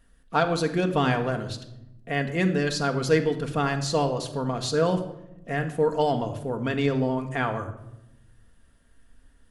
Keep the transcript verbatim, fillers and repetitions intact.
I was a good violinist, and in this I was able to find solace for myself and for Alma for many a long hour.